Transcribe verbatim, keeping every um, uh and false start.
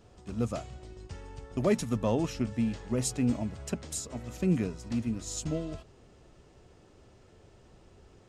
deliver. The weight of the bowl should be resting on the tips of the fingers, leaving a small